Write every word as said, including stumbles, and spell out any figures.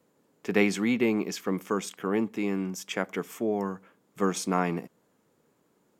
Today's reading is from First Corinthians chapter four, verse nine.